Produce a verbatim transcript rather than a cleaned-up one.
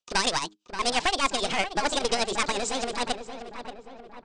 Well, anyway, I mean, your friendly guy's gonna get hurt, but what's he gonna be doing if he's not playing this thing?